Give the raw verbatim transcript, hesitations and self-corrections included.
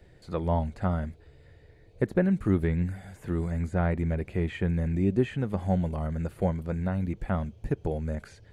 It's a long time. It's been improving through anxiety medication and the addition of a home alarm in the form of a ninety pound Pitbull mix.